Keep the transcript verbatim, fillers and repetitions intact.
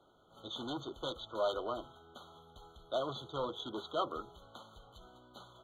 and she needs it fixed right away. That was until she discovered